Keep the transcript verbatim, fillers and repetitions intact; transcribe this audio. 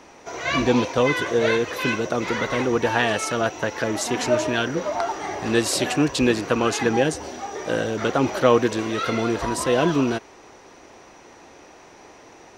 እንደምታዩት ክፍል በጣም ጥበት አለ ወደ ሃያ ሰባት አካባቢ ሴክሽኖች ነው ያሉ እነዚህ ሴክሽኖች እነዚህ ተማሪዎች ለመያዝ በጣም ክራውድድ ከመሆኑ የተነሳ ያሉና